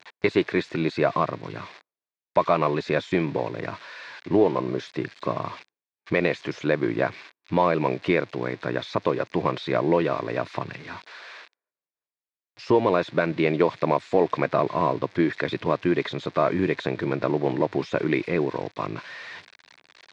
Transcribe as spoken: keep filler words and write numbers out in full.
esikristillisiä arvoja, pakanallisia symboleja, luonnonmystiikkaa, menestyslevyjä, maailman kiertueita ja satoja tuhansia lojaaleja faneja. Suomalaisbändien johtama folk metal-aalto pyyhkäisi tuhatyhdeksänsataayhdeksänkymmentäluvun lopussa yli Euroopan,